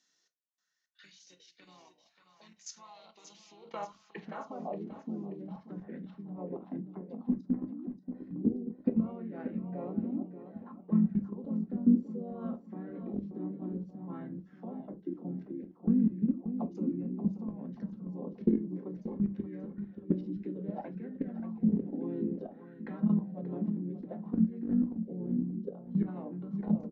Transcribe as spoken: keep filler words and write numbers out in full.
Richtig, genau. Und zwar war das so, dass ich nach meinem Abitur dafür entschieden habe, ein Praktikum zu machen. Wo genau, ja, in Ghana. Und wieso das Ganze? Weil ich damals mein Vorpraktikum für die Uni absolvieren musste und ich dachte mir so, okay, bevor ich zur Uni gehe, möchte ich generell ein Gap Year machen und Ghana nochmal neu für mich erkundigen. Und ja, um das Ganze